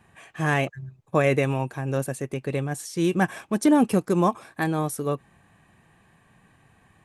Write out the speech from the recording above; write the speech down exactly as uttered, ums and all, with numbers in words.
はい、あの声でも感動させてくれますし、まあ、もちろん曲も、あの、すご